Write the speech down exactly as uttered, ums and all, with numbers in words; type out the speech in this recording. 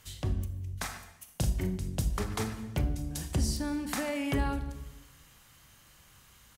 Let the sun fade out.